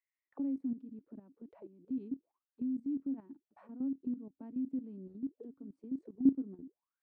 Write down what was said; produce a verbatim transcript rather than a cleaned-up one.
फरायसंगिरिफोरा फोथायो दि इउजिफोरा भारत-इउर'पारि जोलैनि रोखोमसे सुबुंफोरमोन।